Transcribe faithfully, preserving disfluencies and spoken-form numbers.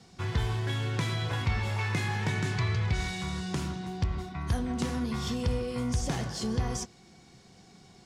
I'm drowning here inside your lies.